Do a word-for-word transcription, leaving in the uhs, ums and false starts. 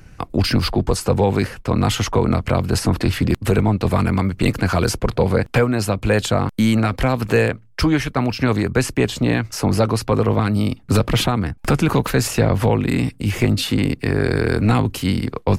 uczniów szkół podstawowych, to nasze szkoły naprawdę są w tej chwili wyremontowane. Mamy piękne hale sportowe, pełne zaplecza i naprawdę czują się tam uczniowie bezpiecznie, są zagospodarowani. Zapraszamy. To tylko kwestia woli i chęci yy, nauki od